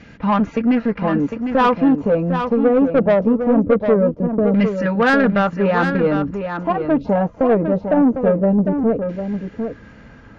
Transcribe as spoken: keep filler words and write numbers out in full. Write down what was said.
Pond significant, self-heating, to raise the body temperature of the surface well above the ambient temperature so the sensor then detects